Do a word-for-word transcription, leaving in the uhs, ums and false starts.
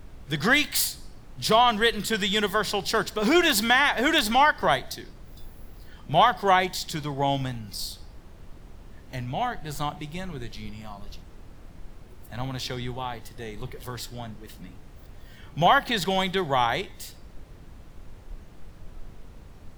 The Greeks, John written to the universal church. But who does, Ma- who does Mark write to? Mark writes to the Romans. And Mark does not begin with a genealogy. And I want to show you why today. Look at verse one with me. Mark is going to write